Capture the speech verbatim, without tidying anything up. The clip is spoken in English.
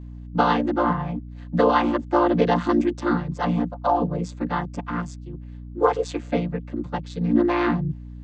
By the by, though I have thought of it a hundred times, I have always forgot to ask you, what is your favorite complexion in a man?